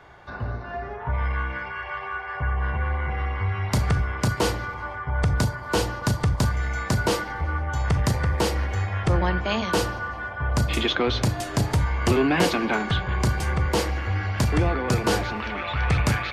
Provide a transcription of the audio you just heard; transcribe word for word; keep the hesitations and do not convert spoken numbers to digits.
For one fan. She just goes a little mad sometimes. We all go a little mad sometimes.